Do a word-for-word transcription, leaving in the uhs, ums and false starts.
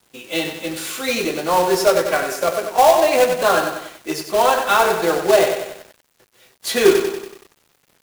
and, and freedom and all this other kind of stuff. And all they have done is gone out of their way to